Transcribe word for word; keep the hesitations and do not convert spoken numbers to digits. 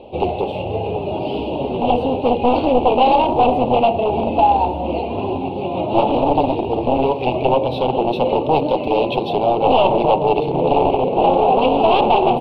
Puntos. Hola, súper, por favor, ¿cuál sería la pregunta? La pregunta que te formulo es qué va a pasar con esa propuesta que ha hecho el Senado de la República Poder Ejecutivo.